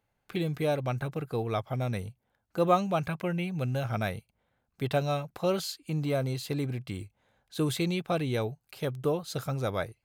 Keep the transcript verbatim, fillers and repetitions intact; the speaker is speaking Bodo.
फिल्मफेयार बान्थाफोरखौ लाफानानै गोबां बान्थाफोरनि मोन्नो हानाय, बिथाङा फ'र्ब्स इन्डियानि सेलेब्रिटी जौसे नि फारिआव खेब द' सोखांजाबाय।